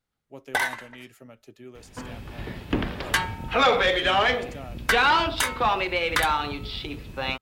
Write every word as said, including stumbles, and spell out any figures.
what they want or need from a to-do list standpoint. Hello, baby darling. Don't you call me baby darling, you cheap thing.